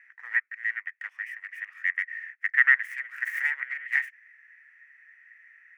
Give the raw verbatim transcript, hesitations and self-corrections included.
קורה פנימה בתוך היישובים שלכם, וכמה אנשים חסרי אונים יש.